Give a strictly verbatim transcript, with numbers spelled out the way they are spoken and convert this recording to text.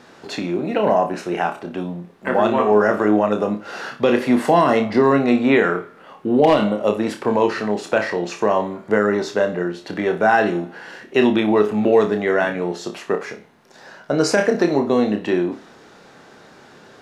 to you. You don't obviously have to do every one, one or every one of them, but if you find during a year one of these promotional specials from various vendors to be of value, it'll be worth more than your annual subscription. And the second thing we're going to do